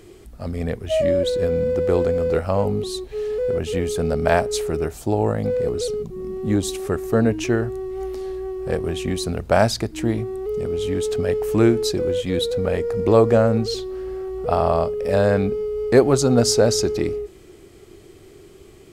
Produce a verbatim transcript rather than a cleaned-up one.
I mean, it was used in the building of their homes. It was used in the mats for their flooring. It was used for furniture. It was used in their basketry. It was used to make flutes. It was used to make blowguns. Uh, and it was a necessity.